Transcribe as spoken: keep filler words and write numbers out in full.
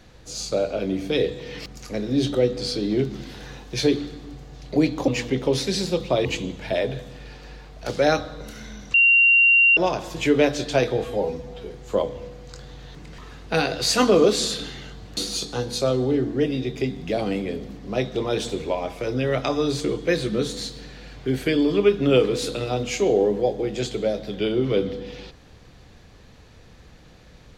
It's uh, only fair. And it is great to see you. You see, we coach because this is the playing pad about life that you're about to take off on to, from. Uh, some of us, and so we're ready to keep going and make the most of life, and there are others who are pessimists who feel a little bit nervous and unsure of what we're just about to do. And